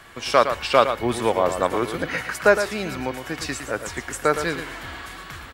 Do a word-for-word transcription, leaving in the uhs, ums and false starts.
Շատ շատ հուզվող ազնվորություն է։ Կստացվի ինձ մոտ, թե չի ստացվի, կստացվի